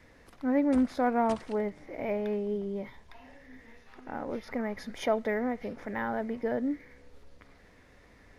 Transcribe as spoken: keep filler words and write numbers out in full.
I think we can start off with a, uh, we're just going to make some shelter, I think for now that'd be good.